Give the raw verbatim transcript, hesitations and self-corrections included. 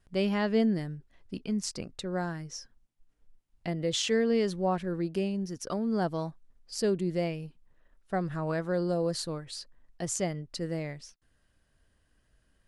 They have in them the instinct to rise. And as surely as water regains its own level, so do they, from however low a source, ascend to theirs.